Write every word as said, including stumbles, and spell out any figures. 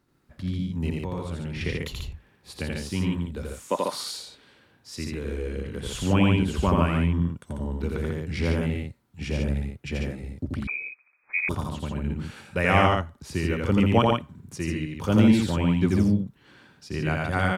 Puis n'est pas un échec. C'est un signe de force. C'est le, le soin de soi-même qu'on ne devrait jamais, jamais, jamais oublier. Prendre soin de nous. D'ailleurs, c'est le premier point. C'est prenez soin de vous. C'est la pierre